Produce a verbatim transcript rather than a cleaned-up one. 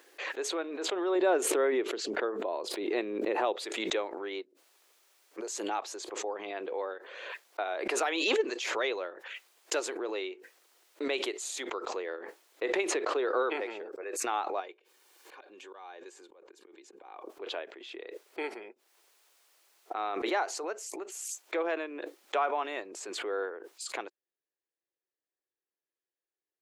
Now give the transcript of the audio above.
This one, this one really does throw you for some curveballs, and it helps if you don't read the synopsis beforehand, or because uh, I mean, even the trailer doesn't really make it super clear. It paints a clearer mm-hmm. picture, but it's not like cut and dry. This is what this movie's about, which I appreciate. Mm-hmm. Um, but yeah, so let's let's go ahead and dive on in, since we're kind of